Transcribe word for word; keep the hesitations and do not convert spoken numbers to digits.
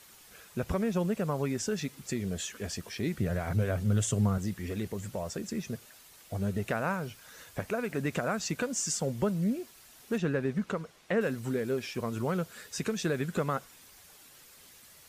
La première journée qu'elle m'a envoyé ça, je me suis assez couché, puis elle, elle me, me l'a sûrement dit, puis je ne l'ai pas vu passer. Je me, on a un décalage. Fait que là, avec le décalage, c'est comme si son bonne nuit, là, je l'avais vu comme elle, elle voulait, là, je suis rendu loin, là. C'est comme si je l'avais vu comment